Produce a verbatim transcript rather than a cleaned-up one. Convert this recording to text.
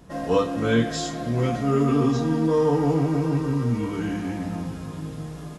What makes winters lonely?